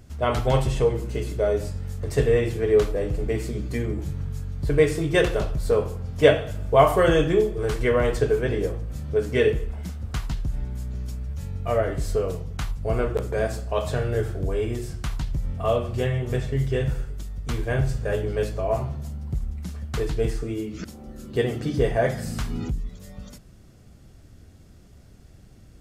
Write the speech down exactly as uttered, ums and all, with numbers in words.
that I'm going to show you in case you guys in today's video that you can basically do to basically get them. So yeah, without further ado, let's get right into the video. Let's get it. Alright, so one of the best alternative ways of getting mystery gift events that you missed on is basically getting P K Hex